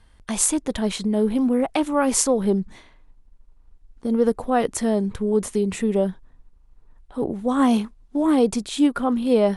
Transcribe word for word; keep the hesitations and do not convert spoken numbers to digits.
I said that I should know him wherever I saw him. Then with a quiet turn towards the intruder, "Oh, why, why did you come here?"